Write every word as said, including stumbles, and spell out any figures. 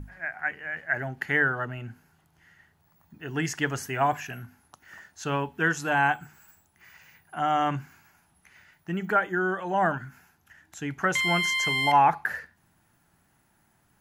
I, I, I don't care. I mean, at least give us the option. So there's that. Um, then you've got your alarm. So you press once to lock.